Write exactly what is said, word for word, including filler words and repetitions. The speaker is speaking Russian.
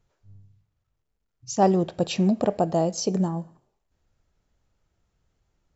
салют почему пропадает сигнал